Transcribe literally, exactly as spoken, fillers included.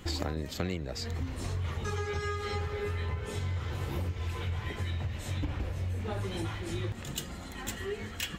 Son, son lindas.